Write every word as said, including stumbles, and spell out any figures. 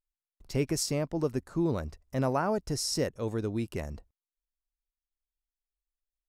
Take a sample of the coolant and allow it to sit over the weekend.